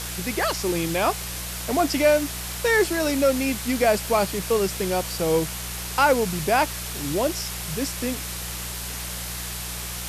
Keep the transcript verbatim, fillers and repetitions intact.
to the gasoline now. And once again, there's really no need for you guys to watch me fill this thing up, so I will be back once this thing